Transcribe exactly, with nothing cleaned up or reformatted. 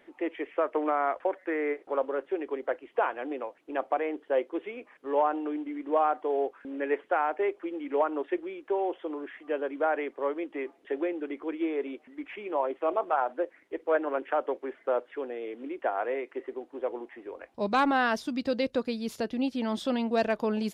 che c'è stata una forte collaborazione con i pakistani, almeno in apparenza è così, lo hanno individuato nell'estate, quindi lo hanno seguito, sono riusciti ad arrivare probabilmente seguendo dei corrieri vicino a Islamabad e poi hanno lanciato questa azione militare che si è conclusa con l'uccisione. Obama ha subito detto che gli Stati Uniti non sono in guerra con l'Islam